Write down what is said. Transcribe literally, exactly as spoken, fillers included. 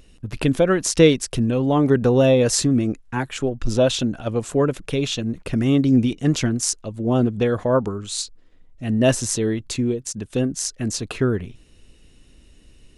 But the Confederate States can no longer delay assuming actual possession of a fortification commanding the entrance of one of their harbors and necessary to its defense and security.